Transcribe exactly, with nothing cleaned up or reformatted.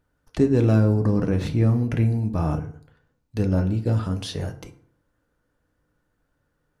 de la Eurorregión Ringbahn de la Liga Hanseática.